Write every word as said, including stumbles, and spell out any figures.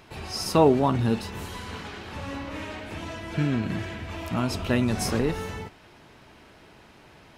So, one hit. Hmm. Now he's playing it safe.